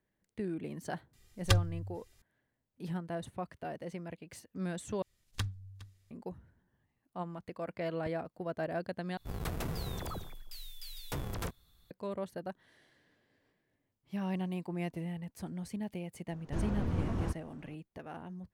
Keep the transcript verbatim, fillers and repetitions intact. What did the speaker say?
tyylinsä. Ja se on niinku ihan täys fakta, että esimerkiksi myös Suomessa niinku ammattikorkeilla ja Kuvataideakatemialla korosteta. Ja aina niin kuin mietitään, että no sinä teet sitä, mitä sinä teet, ja se on riittävää. Mut